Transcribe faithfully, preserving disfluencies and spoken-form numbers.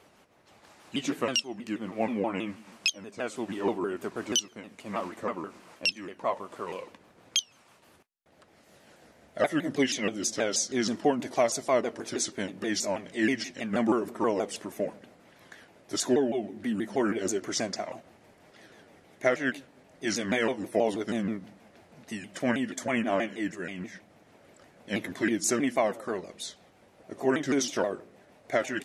Each offense will be given one warning, and the test will be over if the participant cannot recover and do a proper curl-up. After completion of this test, it is important to classify the participant based on age and number of curl-ups performed. The score will be recorded as a percentile. Patrick is a male who falls within the twenty to twenty-nine age range and completed seventy-five curl-ups. According to this chart, Patrick